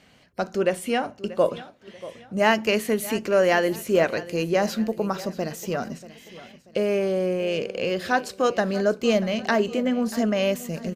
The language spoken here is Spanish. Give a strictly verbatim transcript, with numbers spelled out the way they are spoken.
Facturación y cobro, ya que es el ciclo ya del cierre, que ya es un poco más operaciones. Eh, HubSpot también lo tiene. Ahí tienen un C M S. El